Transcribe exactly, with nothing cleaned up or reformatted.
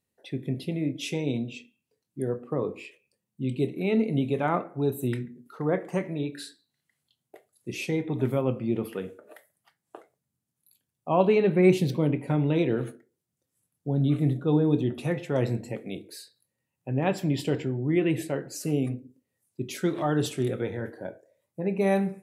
to continue to change your approach. You get in and you get out with the correct techniques, the shape will develop beautifully. All the innovation is going to come later when you can go in with your texturizing techniques. And that's when you start to really start seeing the true artistry of a haircut. And again,